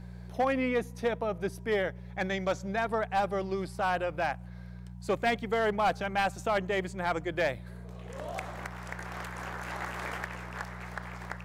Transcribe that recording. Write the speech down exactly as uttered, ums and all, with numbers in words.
pointiest tip of the spear, and they must never, ever lose sight of that. So thank you very much. I'm Master Sergeant Davidson. Have a good day.